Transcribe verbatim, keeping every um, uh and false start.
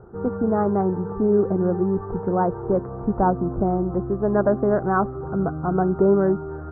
sixty-nine ninety-two and released July sixth, two thousand ten. This is another favorite mouse um, among gamers.